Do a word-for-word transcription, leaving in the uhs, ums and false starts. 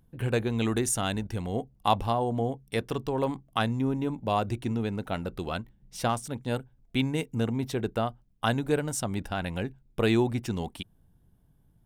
ഘടകങ്ങളുടെ സാന്നിധ്യമോ അഭാവമോ എത്രത്തോളം അന്യോന്യം ബാധിക്കുന്നുവെന്ന് കണ്ടെത്തുവാൻ ശാസ്ത്രജ്ഞർ പിന്നെ നിർമ്മിച്ചെടുത്ത അനുകരണ സംവിധാനങ്ങൾ പ്രയോഗിച്ചുനോക്കി.